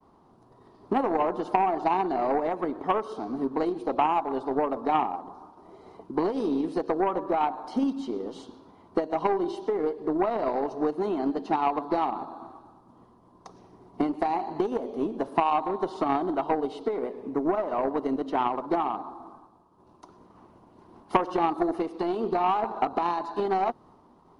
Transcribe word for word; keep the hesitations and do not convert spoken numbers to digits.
In other words, as far as I know, every person who believes the Bible is the Word of God believes that the Word of God teaches that the Holy Spirit dwells within the child of God. In fact, deity, the Father, the Son, and the Holy Spirit dwell within the child of God. First John four fifteen, God abides in us,